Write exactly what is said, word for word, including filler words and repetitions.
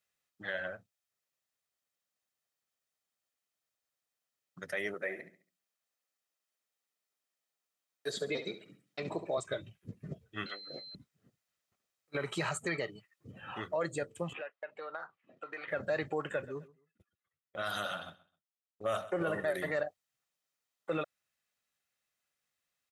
हाँ हाँ, बताइए बताइए। सॉरी थी, इनको पॉज कर दो। हम्म लड़की हंसते हुए कह रही है, हम्म, और जब तुम फ्लर्ट करते हो ना, तो दिल करता है रिपोर्ट कर दूं। हाँ हाँ हाँ, वाह तो बहुत लड़का बढ़िया। कह रहा है, तो